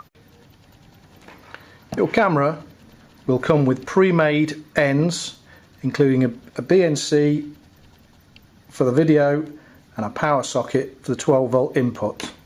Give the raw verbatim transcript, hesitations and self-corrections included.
Your camera will come with pre-made ends, including a, a B N C for the video and a power socket for the twelve volt input.